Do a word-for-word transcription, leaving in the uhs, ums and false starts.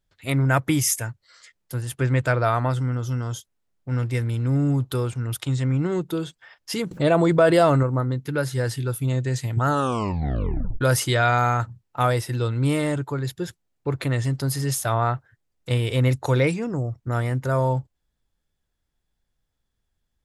en una pista. Entonces, pues me tardaba más o menos unos, unos diez minutos, unos quince minutos. Sí, era muy variado. Normalmente lo hacía así los fines de semana, lo hacía a veces los miércoles, pues porque en ese entonces estaba eh, en el colegio, no, no había entrado.